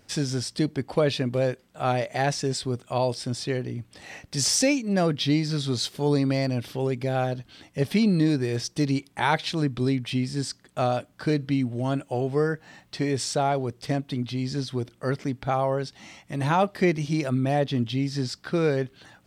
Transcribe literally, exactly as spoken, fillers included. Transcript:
This is a stupid question, but I ask this with all sincerity. Did Satan know Jesus was fully man and fully God? If he knew this, did he actually believe Jesus uh, could be won over to his side with tempting Jesus with earthly powers? And how could he imagine Jesus could